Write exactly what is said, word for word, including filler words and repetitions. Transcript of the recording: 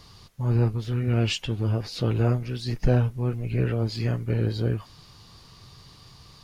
مادربزرگ هشتاد و هفت ساله‌ام روزی ده بار می‌گه راضی‌ام به رضای خدا.